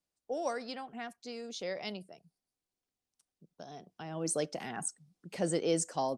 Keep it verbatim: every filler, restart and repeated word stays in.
or you don't have to share anything. But I always like to ask because it is called